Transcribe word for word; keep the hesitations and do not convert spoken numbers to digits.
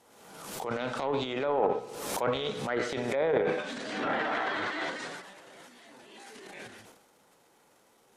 คนนั้นเขาฮีโร่คนนี้ไมซินเดอร์